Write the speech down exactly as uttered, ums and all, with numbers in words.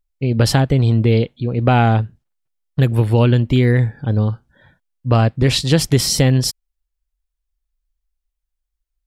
Yung iba sa atin hindi, yung iba nagvo-volunteer, ano. But there's just this sense